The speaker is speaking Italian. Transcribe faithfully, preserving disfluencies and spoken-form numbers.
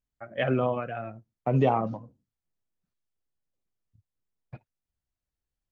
E allora andiamo.